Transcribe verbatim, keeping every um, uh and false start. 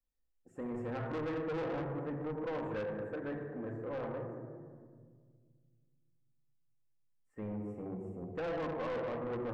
Sim, você aproveitou, aproveitou o projeto. Foi daí que começou, realmente? Sim, sim, sim. Tem alguma, alguma outra